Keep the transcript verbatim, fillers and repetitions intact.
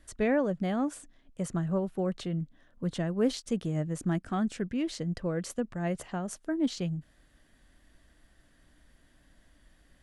Spiral of nails is my whole fortune, which I wish to give as my contribution towards the bride's house furnishing.